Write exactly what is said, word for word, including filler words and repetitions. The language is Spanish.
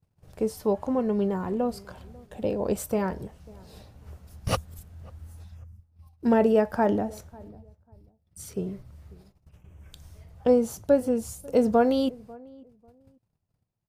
que estuvo como nominada al Oscar, creo, este año. María Callas, sí. Es, pues es, es bonito.